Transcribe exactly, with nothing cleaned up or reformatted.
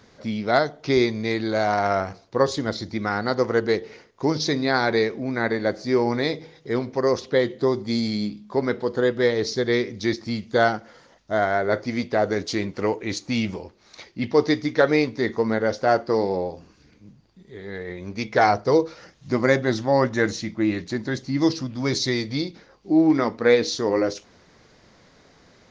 che nella prossima settimana dovrebbe consegnare una relazione e un prospetto di come potrebbe essere gestita uh, l'attività del centro estivo. Ipoteticamente, come era stato eh, indicato, dovrebbe svolgersi qui il centro estivo su due sedi, uno presso la